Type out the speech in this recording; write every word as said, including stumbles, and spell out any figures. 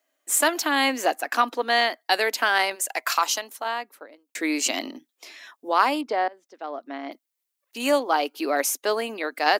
Sometimes that's a compliment, other times a caution flag for intrusion. Why does development feel like you are spilling your guts